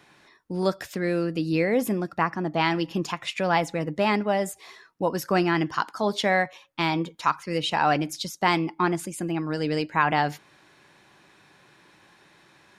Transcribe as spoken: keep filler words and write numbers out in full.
look through the years and look back on the band. We contextualize where the band was, what was going on in pop culture, and talk through the show. And it's just been honestly something I'm really, really proud of.